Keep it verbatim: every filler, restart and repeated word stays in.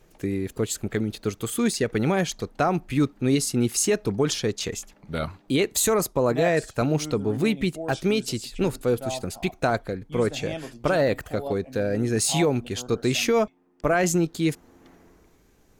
и в творческом комьюнити тоже тусуюсь, я понимаю, что там пьют, ну, если не все, то большая часть. Да. И это все располагает к тому, чтобы выпить, отметить, ну, в твоем случае, там, спектакль, прочее, проект какой-то, не знаю, съемки, что-то еще, праздники.